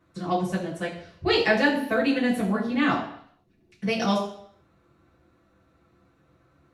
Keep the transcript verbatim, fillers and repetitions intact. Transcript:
And all of a sudden it's like, wait, I've done thirty minutes of working out. They also